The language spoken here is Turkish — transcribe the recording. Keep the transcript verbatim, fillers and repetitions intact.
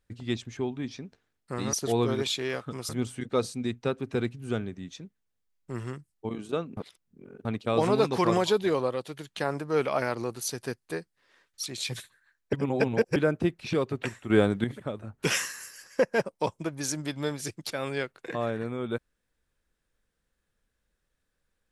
geçmiş olduğu için Hı hı. Sırf böyle olabilir. şey yapmasın. İzmir suikastinde İttihat ve Terakki düzenlediği için. Hı hı. O yüzden e, hani Ona da Kazım'ın da kurmaca parmağı var. diyorlar. Atatürk kendi böyle ayarladı, setetti için. Bunu onu bilen tek kişi Atatürk'tür yani dünyada. Onda bizim bilmemiz imkanı yok. Aynen öyle.